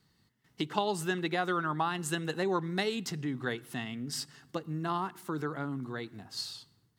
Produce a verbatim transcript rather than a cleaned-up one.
He calls them together and reminds them that they were made to do great things, but not for their own greatness.